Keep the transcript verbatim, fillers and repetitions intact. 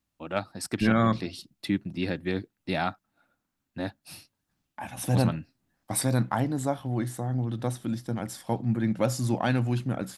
oder? Es gibt schon Ja. wirklich Typen, die halt wirklich, ja, ne, Ah, das wäre muss dann, man, was wäre dann eine Sache, wo ich sagen würde, das will ich dann als Frau unbedingt, weißt du, so eine, wo ich mir als